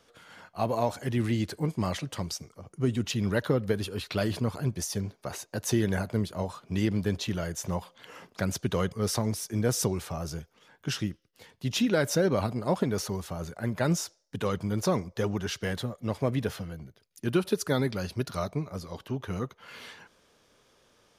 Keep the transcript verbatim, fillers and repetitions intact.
aber auch Eddie Reed und Marshall Thompson. Über Eugene Record werde ich euch gleich noch ein bisschen was erzählen. Er hat nämlich auch neben den G-Lights noch ganz bedeutende Songs in der Soul-Phase geschrieben. Die G-Lights selber hatten auch in der Soul-Phase einen ganz bedeutenden Song. Der wurde später nochmal wiederverwendet. Ihr dürft jetzt gerne gleich mitraten, also auch du, Kirk.